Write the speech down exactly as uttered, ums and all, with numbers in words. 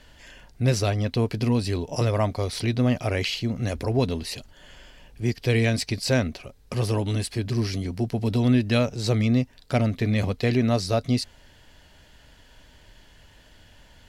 Не зайнятого підрозділу, але в рамках розслідувань арештів не проводилося. Вікторіанський центр, розроблений співдружністю, був побудований для заміни карантинних готелів на здатність